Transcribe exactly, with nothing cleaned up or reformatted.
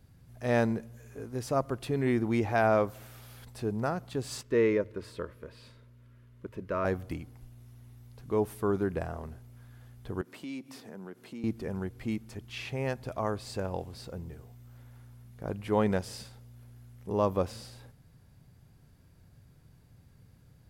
And this opportunity that we have to not just stay at the surface, but to dive deep, to go further down, to repeat and repeat and repeat, to chant ourselves anew. God, join us, love us,